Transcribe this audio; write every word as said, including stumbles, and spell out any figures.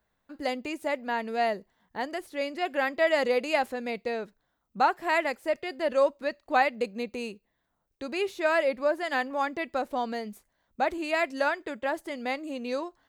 Plenty, said Manuel, and the stranger grunted a ready affirmative. Buck had accepted the rope with quiet dignity. To be sure, it was an unwanted performance, but he had learned to trust in men he knew